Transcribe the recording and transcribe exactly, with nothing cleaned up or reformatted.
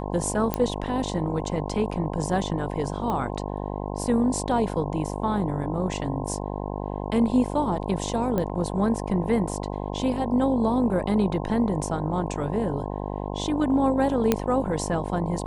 The selfish passion which had taken possession of his heart soon stifled these finer emotions, and he thought if Charlotte was once convinced she had no longer any dependence on Montraville, she would more readily throw herself on his